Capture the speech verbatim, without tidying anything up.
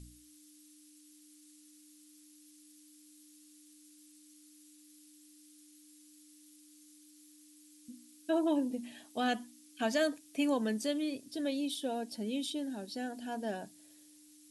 哦，对，哇，好像听我们这么这么一说，陈奕迅好像他的